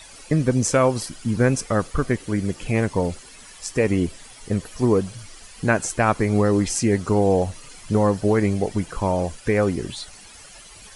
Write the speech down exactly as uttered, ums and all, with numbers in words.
In themselves, events are perfectly mechanical, steady, and fluid, not stopping where we see a goal, nor avoiding what we call failures.